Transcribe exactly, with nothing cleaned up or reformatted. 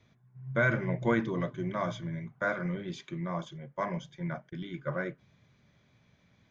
Pärnu-Koidula gümnaasiumi ning Pärnu ühisgümnaasiumi panust hinnati liiga väikeseks.